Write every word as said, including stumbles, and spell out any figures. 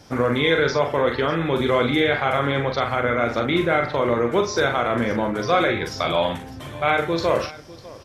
سخنرانی رضا خوراکیان مدیرعالی حرم مطهر رضوی در تالار قدس حرم امام رضا علیه السلام برگزار شد.